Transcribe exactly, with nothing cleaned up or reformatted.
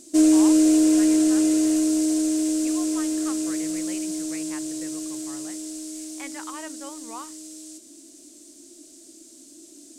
All things are in perfect. You will find comfort in relating to Rahab the biblical harlot and to Autumn's own Ross